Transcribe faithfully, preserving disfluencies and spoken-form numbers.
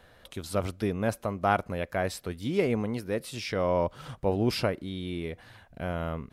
завжди нестандартна якась то дія, і мені здається, що Павлуша і е,